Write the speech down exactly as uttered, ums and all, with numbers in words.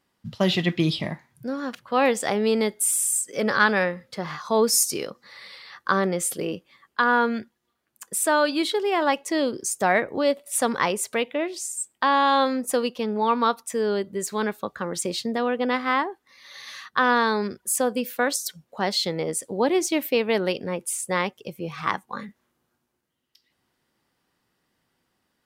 Pleasure to be here. No, of course. I mean, it's an honor to host you, honestly. Um, so usually I like to start with some icebreakers um, so we can warm up to this wonderful conversation that we're going to have. Um, so the first question is, what is your favorite late night snack if you have one?